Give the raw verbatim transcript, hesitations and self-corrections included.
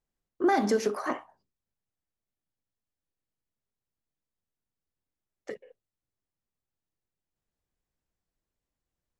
慢就是快。对，